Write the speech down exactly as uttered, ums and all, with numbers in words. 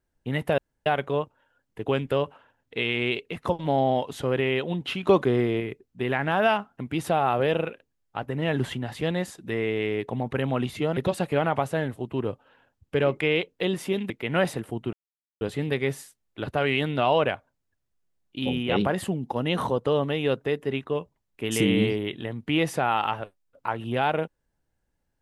Y en esta de arco, te cuento, eh, es como sobre un chico que de la nada empieza a ver, a tener alucinaciones de como premonición de cosas que van a pasar en el futuro, pero que él siente que no es el futuro, lo siente que es, lo está viviendo ahora. Y Ok, aparece un conejo todo medio tétrico que sí, le, le empieza a, a guiar